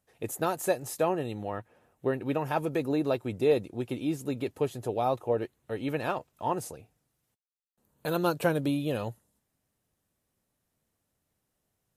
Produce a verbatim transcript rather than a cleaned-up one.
It's not set in stone anymore. We're, we don't have a big lead like we did. We could easily get pushed into wild card or even out, honestly. And I'm not trying to be, you know,